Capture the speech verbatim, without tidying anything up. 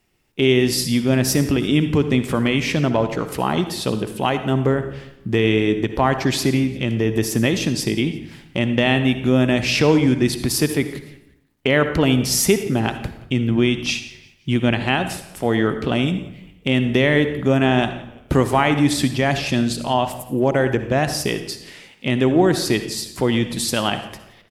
is you're going to simply input the information about your flight, so the flight number, the departure city, and the destination city, and then it's going to show you the specific airplane seat map in which you're going to have for your plane, and they're going to provide you suggestions of what are the best seats and the worst seats for you to select.